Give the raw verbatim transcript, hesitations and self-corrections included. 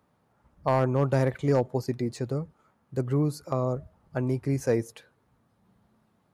are not directly opposite each other, the grooves are unequally sized.